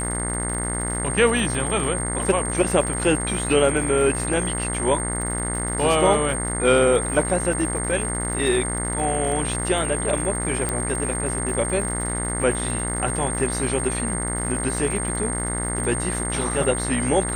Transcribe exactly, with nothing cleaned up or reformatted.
Ok, oui, The Undead, ouais. En fait, tu vois, c'est à peu près tous dans la même euh, dynamique, tu vois. Ouais, ouais, ouais. Euh, la Casa des Papel, et quand j'ai dit à un ami à moi que j'avais regardé la Casa des Papel, il m'a dit, attends, t'aimes ce genre de film, de, de série plutôt? Il m'a dit, il faut que tu regardes absolument pour